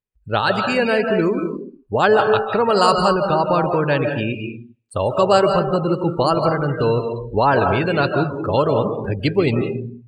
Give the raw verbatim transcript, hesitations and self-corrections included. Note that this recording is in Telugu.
రాజకీయ నాయకులు వాళ్ళ అక్రమ లాభాలు కాపాడుకోవడానికి చౌకబారు పద్ధతులకు పాల్పడడంతో వాళ్ళ మీద నాకు గౌరవం తగ్గిపోయింది.